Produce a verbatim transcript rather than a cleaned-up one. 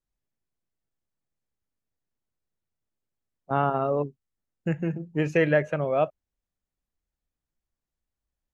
हाँ वो फिर से इलेक्शन होगा।